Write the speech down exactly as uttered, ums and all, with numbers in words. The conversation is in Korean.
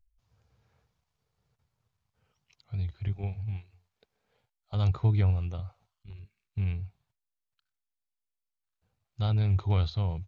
아니 그리고 음. 아, 난 그거 기억난다. 음, 음. 나는 그거였어.